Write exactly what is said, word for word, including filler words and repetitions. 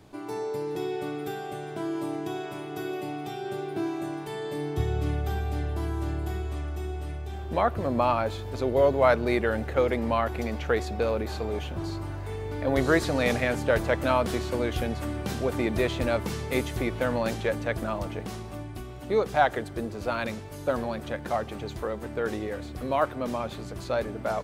Markem-Imaje is a worldwide leader in coding, marking, and traceability solutions. And we've recently enhanced our technology solutions with the addition of H P thermal inkjet technology. Hewlett-Packard's been designing thermal inkjet cartridges for over thirty years, and Markem-Imaje is excited about